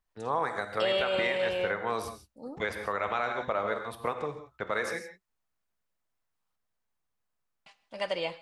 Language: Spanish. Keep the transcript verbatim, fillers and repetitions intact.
No, me encantó a mí también. Eh, Esperemos mm, pues programar algo para vernos pronto, ¿te parece? Me encantaría.